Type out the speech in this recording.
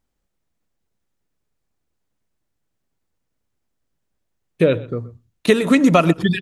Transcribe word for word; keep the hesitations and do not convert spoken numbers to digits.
Certo. Che le- quindi parli più,